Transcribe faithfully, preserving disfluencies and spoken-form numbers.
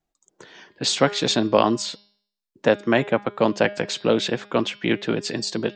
The structures and bonds that make up a contact explosive contribute to its instability.